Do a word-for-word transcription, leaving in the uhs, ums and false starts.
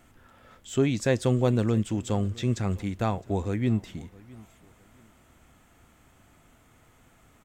所以在中观的论著中，经常提到我和运体。